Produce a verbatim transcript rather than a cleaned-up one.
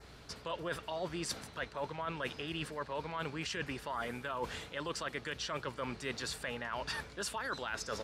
But with all these, like, Pokemon, like eighty-four Pokemon, we should be fine, though it looks like a good chunk of them did just faint out. This Fire Blast does